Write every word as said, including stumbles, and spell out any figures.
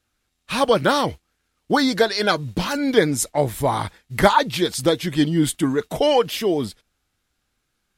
How about now, where you got an abundance of uh, gadgets that you can use to record shows?